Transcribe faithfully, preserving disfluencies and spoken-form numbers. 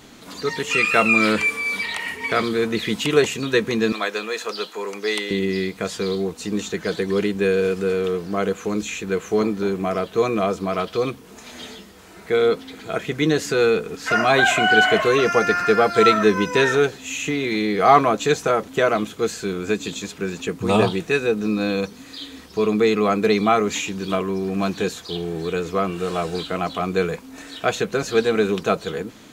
Totuși e cam, cam dificilă și nu depinde numai de noi sau de porumbei ca să obțin niște categorii de, de mare fond și de fond maraton, azi maraton. Că ar fi bine să, să mai ai și în crescătorie poate câteva perechi de viteză și anul acesta chiar am scos zece cincisprezece pui da. de viteză din porumbeii lui Andrei Maruș și din al lui Măntescu Răzvan de la Vulcana Pandele. Așteptăm să vedem rezultatele.